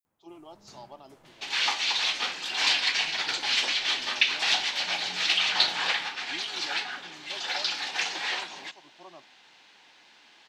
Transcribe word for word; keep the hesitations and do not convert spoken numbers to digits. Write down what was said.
طول الوقت صعبان عليك كده.